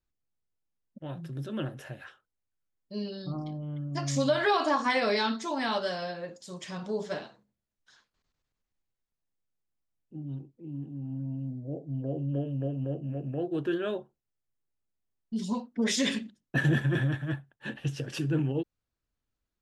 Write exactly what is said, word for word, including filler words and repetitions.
哇，怎么这么难猜呀？嗯，它除了嗯，肉，它还有一样重要的组成部分，嗯嗯嗯，蘑蘑蘑蘑蘑蘑蘑菇炖肉，不是，小区的蘑菇。